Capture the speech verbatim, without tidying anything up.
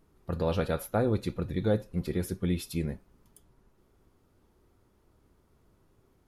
продолжать отстаивать и продвигать интересы Палестины.